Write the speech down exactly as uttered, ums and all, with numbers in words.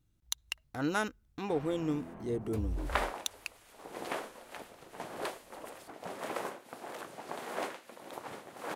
Anan mbɔ hɔnum yɛ eduonu.